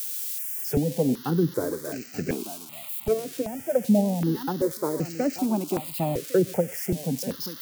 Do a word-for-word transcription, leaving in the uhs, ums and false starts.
So what's on the other side of that debate? Well, actually, I'm sort of more on the other side, especially when it gets to earthquake sequences.